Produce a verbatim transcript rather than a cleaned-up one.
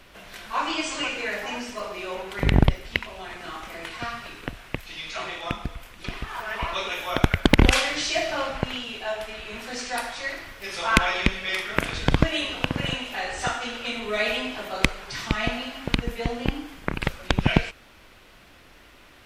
Obviously, there are things about the old agreement that people are not very happy with. Can you tell me one? Yeah. What, like what? Ownership of the of the infrastructure. It's owned by Union Bay Group. Putting putting uh, something in writing about the timing of the building.